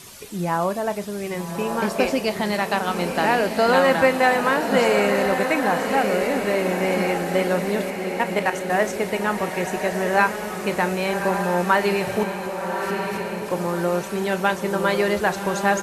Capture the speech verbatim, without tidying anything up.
Y ahora la que se me viene encima... Esto que, sí que genera carga mental. Claro, todo Laura. Depende además de, de lo que tengas, claro, ¿eh? de, de, de los niños, de las edades que tengan, porque sí que es verdad que también como madre y como los niños van siendo mayores, las cosas